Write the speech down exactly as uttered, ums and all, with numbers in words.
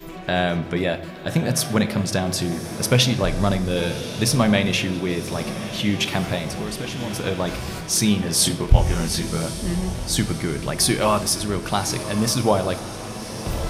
Um, but yeah, I think that's when it comes down to, especially like running the, this is my main issue with like huge campaigns, or especially ones that are like seen as super popular and super, mm-hmm. super good. Like, oh, this is a real classic. And this is why like